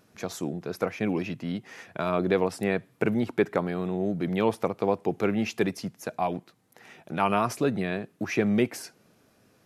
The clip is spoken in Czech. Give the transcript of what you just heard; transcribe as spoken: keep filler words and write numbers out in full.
časům, to je strašně důležitý, kde vlastně prvních pět kamionů by mělo startovat po první čtyřicítce aut. A následně už je mix